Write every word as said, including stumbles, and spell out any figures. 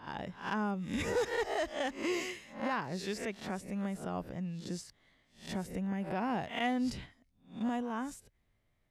um, yeah, it's just like trusting myself and just trusting my gut. And my last